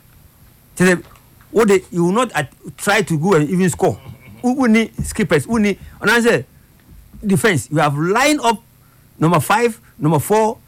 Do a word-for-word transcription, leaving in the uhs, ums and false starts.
What they, you will not at, try to go and even score. We need skippers. We need, and I say defense. You have line up number five, number four,